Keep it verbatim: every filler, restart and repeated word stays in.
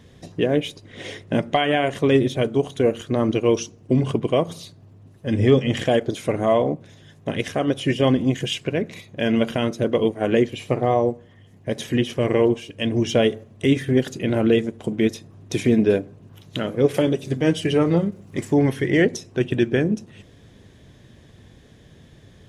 Juist. Nou, een paar jaren geleden is haar dochter genaamd Roos omgebracht. Een heel ingrijpend verhaal. Nou, ik ga met Suzanne in gesprek en we gaan het hebben over haar levensverhaal, het verlies van Roos en hoe zij evenwicht in haar leven probeert te vinden. Nou, heel fijn dat je er bent, Suzanne. Ik voel me vereerd dat je er bent.